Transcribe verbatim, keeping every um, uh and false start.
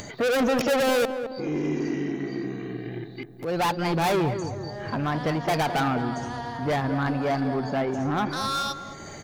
कोई बात नहीं भाई, हनुमान चालीसा गाता हूँ अभी। जय हनुमान ज्ञान गुण साई। हाँ